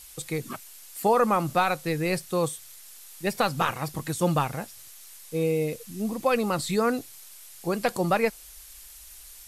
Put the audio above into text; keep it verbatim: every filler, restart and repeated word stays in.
que forman parte de estos, de estas barras, porque son barras. Eh, un grupo de animación cuenta con varias